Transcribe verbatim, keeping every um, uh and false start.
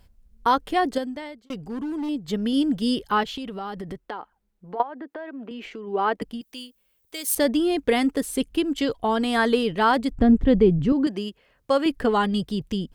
आखेआ जंदा ऐ जे गुरु ने जमीन गी आशीर्वाद दित्ता, बौद्ध धर्म दी शुरुआत कीती ते सदियें परैंत्त सिक्किम च औने आह्‌ले राजतंत्र दे जुग दी भविक्खवाणी कीती।